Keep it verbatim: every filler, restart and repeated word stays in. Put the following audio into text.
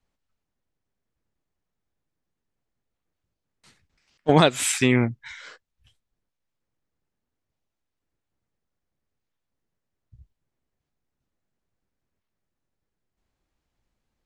Como assim, mano?